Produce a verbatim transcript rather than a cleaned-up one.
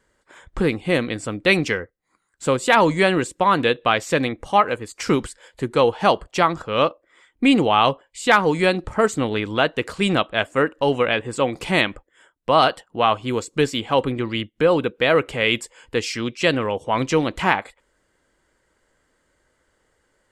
putting him in some danger. So Xiahou Yuan responded by sending part of his troops to go help Zhang He. Meanwhile, Xiahou Yuan personally led the cleanup effort over at his own camp. But while he was busy helping to rebuild the barricades, the Shu general Huang Zhong attacked.